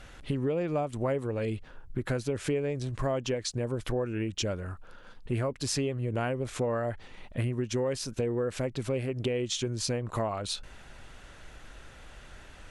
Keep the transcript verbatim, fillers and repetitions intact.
He really loved Waverley because their feelings and projects never thwarted each other. He hoped to see him united with Flora, and he rejoiced that they were effectively engaged in the same cause.